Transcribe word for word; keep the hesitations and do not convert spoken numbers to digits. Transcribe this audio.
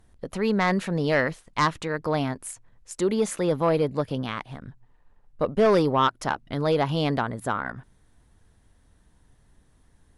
The three men from the earth, after a glance, studiously avoided looking at him. But Billy walked up and laid a hand on his arm.